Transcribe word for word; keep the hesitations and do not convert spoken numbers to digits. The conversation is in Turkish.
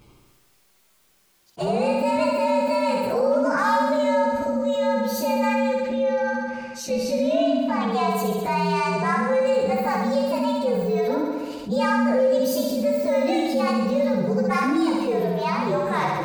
Evet evet evet. Oğlu ağlıyor, pulluyor, bir şeyler yapıyor. Şaşırıyor insan gerçekten yani. Ben böyle mesela bir yetenek yazıyorum. Bir anda öyle bir şekilde söylüyor ki yani diyorum bunu ben mi yapıyorum ya? Yok artık.